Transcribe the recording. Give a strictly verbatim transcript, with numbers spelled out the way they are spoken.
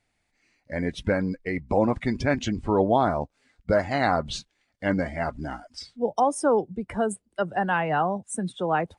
And it's been a bone of contention for a while, the haves and the have-nots. Well, also because of N I L since July